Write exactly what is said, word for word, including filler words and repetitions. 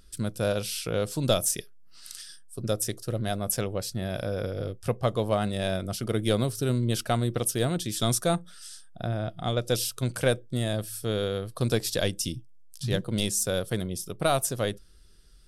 Mieliśmy też fundację. Fundację, która miała na celu właśnie e, propagowanie naszego regionu, w którym mieszkamy i pracujemy, czyli Śląska, e, ale też konkretnie w, w kontekście I T, czyli jako miejsce, fajne miejsce do pracy,